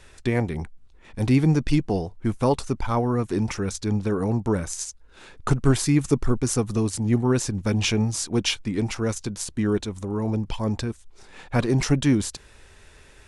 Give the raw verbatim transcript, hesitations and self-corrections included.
standing, and even the people who felt the power of interest in their own breasts could perceive the purpose of those numerous inventions which the interested spirit of the Roman pontiff had introduced